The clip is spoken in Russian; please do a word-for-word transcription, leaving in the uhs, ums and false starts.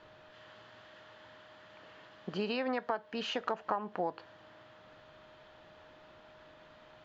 деревня подписчиков компот